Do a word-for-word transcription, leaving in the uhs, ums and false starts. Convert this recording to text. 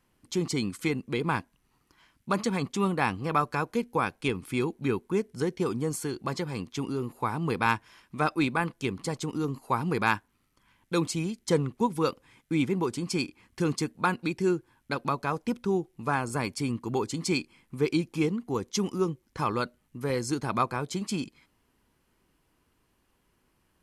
chương trình phiên bế mạc. Ban chấp hành Trung ương Đảng nghe báo cáo kết quả kiểm phiếu biểu quyết giới thiệu nhân sự Ban chấp hành Trung ương khóa mười ba và Ủy ban Kiểm tra Trung ương khóa mười ba. Đồng chí Trần Quốc Vượng, Ủy viên Bộ Chính trị, Thường trực Ban Bí thư đọc báo cáo tiếp thu và giải trình của Bộ Chính trị về ý kiến của Trung ương thảo luận về dự thảo báo cáo chính trị